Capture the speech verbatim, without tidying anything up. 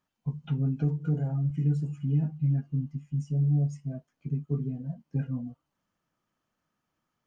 Obtuvo el doctorado en filosofía en la Pontificia Universidad Gregoriana de Roma.